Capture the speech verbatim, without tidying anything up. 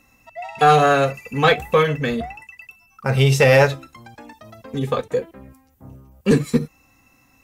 Uh, Mike phoned me. And he said... You fucked it.